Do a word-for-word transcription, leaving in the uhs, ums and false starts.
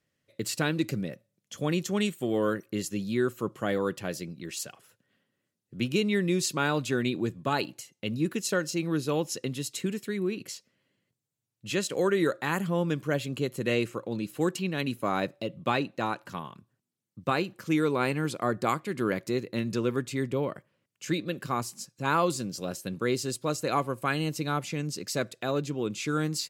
It's time to commit. twenty twenty-four is the year for prioritizing yourself. Begin your new smile journey with Byte, and you could start seeing results in just two to three weeks. Just order your at-home impression kit today for only fourteen ninety-five at byte dot com. Byte clear aligners are doctor-directed and delivered to your door. Treatment costs thousands less than braces, plus they offer financing options, accept eligible insurance,